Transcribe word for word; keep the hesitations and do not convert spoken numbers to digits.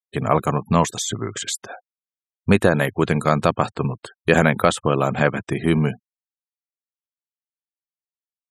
alkanut nousta syvyyksistä. Mitään ei kuitenkaan tapahtunut, ja hänen kasvoillaan häivähti hymy.